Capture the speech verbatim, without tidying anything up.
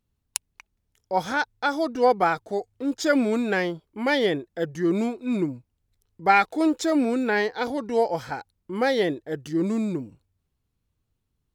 Ɔha ahodoɔ baako nkyɛmu nnan ma yɛn aduonu enum. Baako nkyɛmu nnan ahodoɔ ɔha ma yɛn aduonu enum.